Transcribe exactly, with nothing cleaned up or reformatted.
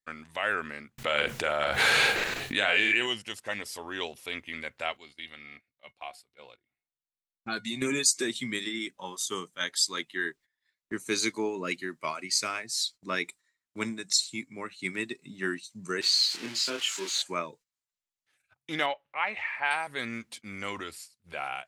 environment. But uh, yeah, it, it was just kind of surreal thinking that that was even a possibility. Have you noticed that humidity also affects like your your physical, like your body size? Like when it's hu- more humid, your wrists and such will swell. You know, I haven't noticed that.